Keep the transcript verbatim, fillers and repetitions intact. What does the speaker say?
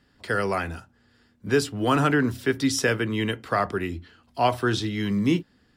Carolina. This one hundred fifty-seven unit property offers a unique